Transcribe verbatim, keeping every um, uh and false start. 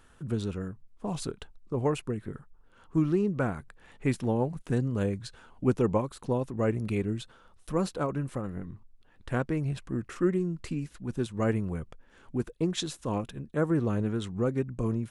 visitor, Fawcett, the horsebreaker, who leaned back, his long, thin legs, with their boxcloth riding gaiters, thrust out in front of him, tapping his protruding teeth with his riding whip, with anxious thought in every line of his rugged, bony